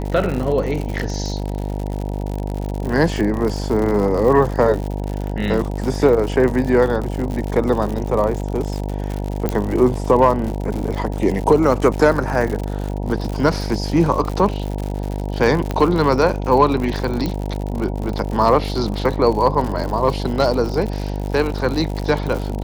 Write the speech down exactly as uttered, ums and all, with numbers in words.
اضطر ان هو ايه يخس. ماشي بس آه، اقول لك حاجه. انا مم. كنت لسه شايف فيديو يعني على اليوتيوب بيتكلم عن ان انت لو عايز تخس، فكان بيقول طبعا ال- الحاج يعني كل ما بتبقى بتعمل حاجه بتتنفس فيها اكتر، فاهم؟ كل ما ده هو اللي بيخليك ب... بت... معرفش بشكل او باخر، ما- معرفش النقله ازاي، بس هي بتخليك تحرق في